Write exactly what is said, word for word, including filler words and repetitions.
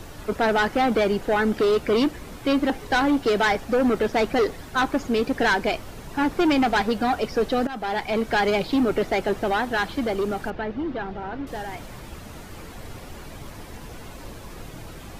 पर वाक़या dairy farm के करीब तेज रफ्तारी के बायस दो मोटरसाइकिल आपस में टकरा गए। हादसे में नवाही गांव एक सौ चौदह बारह एल का रिहायशी मोटरसाइकिल सवार राशिद अली मौका पर ही जान बहक नजर आए।